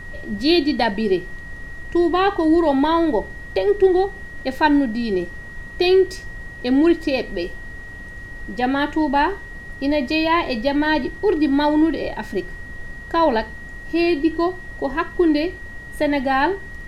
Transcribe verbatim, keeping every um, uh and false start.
jeedi dabire Touba ko wuro mawngo tengtungo e fannu diine tengti e murteɓe jama Touba ina jeeya e jamaaji ɓurdi mawnude e Afrique Kaolack heedi ko ko hakkunde Sénégal